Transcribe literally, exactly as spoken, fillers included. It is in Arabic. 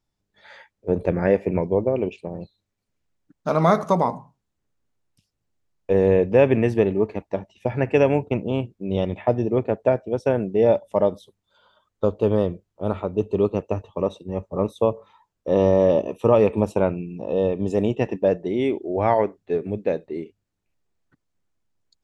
انت معايا في الموضوع ده ولا مش معايا؟ انا معاك طبعا. آه، ده بالنسبه للوجهه بتاعتي، فاحنا كده ممكن ايه يعني نحدد الوجهه بتاعتي مثلا اللي هي فرنسا. طب تمام، انا حددت الوجهه بتاعتي خلاص ان هي فرنسا. آه، في رايك مثلا آه، ميزانيتي هتبقى قد ايه وهقعد مده قد ايه؟